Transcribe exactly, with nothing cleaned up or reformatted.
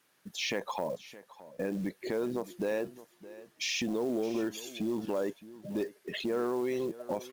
Chekhov, and because of that, she no longer feels like the heroine of